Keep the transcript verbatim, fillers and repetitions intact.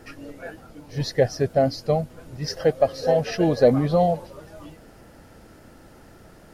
Jusqu'à cet instant, distrait par cent choses amusantes.